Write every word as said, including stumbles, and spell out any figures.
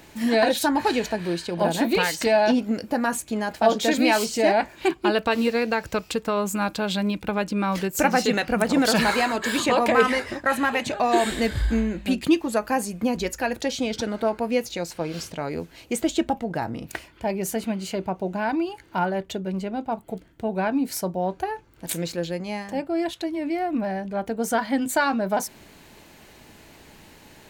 Wiesz? Ale w samochodzie już tak byłyście ubrane? Oczywiście. Tak. I te maski na twarzy Oczywiście. też miałyście? Ale pani redaktor, czy to oznacza, że nie prowadzimy audycji? Prowadzimy, prowadzimy, Dobrze. rozmawiamy oczywiście, okay. bo mamy rozmawiać o m, pikniku z okazji Dnia Dziecka, ale wcześniej jeszcze, no to opowiedzcie o swoim stroju. Jesteście papugami. Tak, jesteśmy dzisiaj papugami, ale czy będziemy papugami w sobotę? Znaczy myślę, że nie. Tego jeszcze nie wiemy, dlatego zachęcamy was.